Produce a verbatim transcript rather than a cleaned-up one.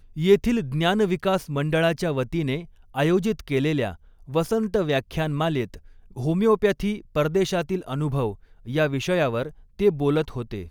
येथील ज्ञानविकास मंडळाच्या वतीने आयोजित केलेल्या वसंत व्याख्यानमालेत होमिओपॅथी परदेशातील अनुभव या विषयावर ते बोलत होते.